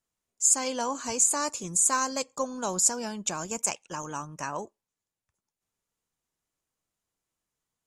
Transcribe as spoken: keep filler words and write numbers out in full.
細佬喺沙田沙瀝公路收養左一隻流浪狗